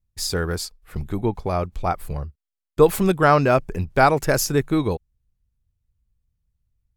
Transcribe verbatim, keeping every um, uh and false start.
service from Google Cloud Platform. Built from the ground up and battle-tested at Google,